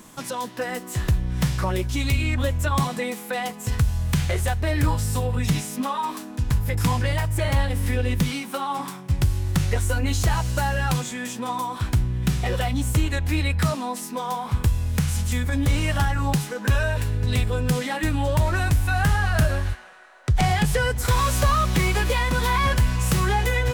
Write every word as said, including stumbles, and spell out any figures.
en tempête, quand l'équilibre est en défaite, elles appellent l'ours au rugissement, fait trembler la terre et fuir les vivants. Personne n'échappe à leur jugement, elles règnent ici depuis les commencements. Si tu veux nuire à l'ours bleu, les grenouilles allumeront le feu. Elles se transforment puis deviennent rêves sous la lune.